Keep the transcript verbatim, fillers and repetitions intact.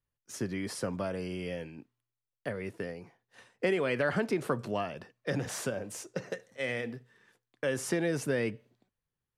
seduce somebody and everything. Anyway, they're hunting for blood in a sense. And as soon as they